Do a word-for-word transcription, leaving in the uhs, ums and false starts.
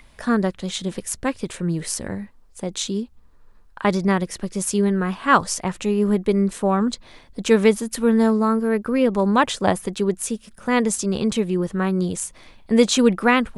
"Conduct I should have expected from you, sir," said she. "I did not expect to see you in my house after you had been informed that your visits were no longer agreeable, much less that you would seek a clandestine interview with my niece, and that she would grant